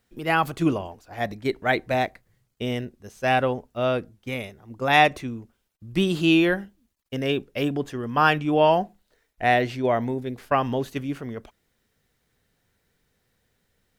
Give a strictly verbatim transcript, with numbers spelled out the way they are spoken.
me down for too long. So I had to get right back in the saddle again. I'm glad to be here and a- able to remind you all as you are moving from, most of you from your